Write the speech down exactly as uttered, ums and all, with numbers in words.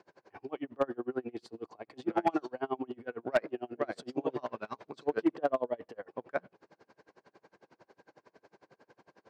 and what your burger really needs to look like. Because you don't right. want it round when you got it right. You know, right. So you want it hollowed out. So we'll keep that all right there. Okay.